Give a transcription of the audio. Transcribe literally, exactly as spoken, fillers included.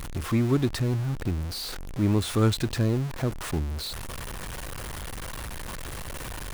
If we would attain happiness, we must first attain helpfulness.